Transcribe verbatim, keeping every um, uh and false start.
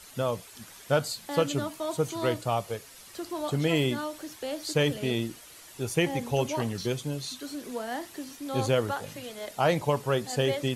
No, that's um, such a such a great topic. To me, now, safety, the safety um, culture the in your business doesn't work because there's no is everything. Battery in it. I incorporate um, safety